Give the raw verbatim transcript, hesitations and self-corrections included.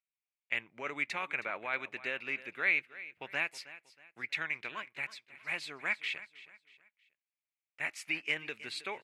And what are we talking about? Why would the dead leave the grave? Well, that's returning to life. That's resurrection. That's the end of the story.